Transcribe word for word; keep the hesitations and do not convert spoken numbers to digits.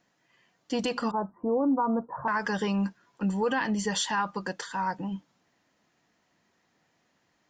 Die Dekoration war mit Tragering und wurde an dieser Schärpe getragen.